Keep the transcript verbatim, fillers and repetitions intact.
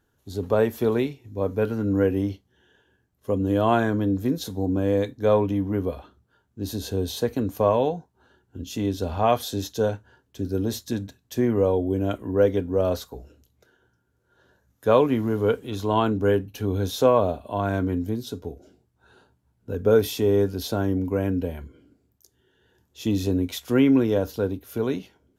is a Bay filly by Better Than Ready from the I Am Invincible mare Goldie River. This is her second foal, and she is a half-sister to the listed two-year-old winner Ragged Rascal. Goldie River is line-bred to her sire, I Am Invincible. They both share the same grandam. She's an extremely athletic filly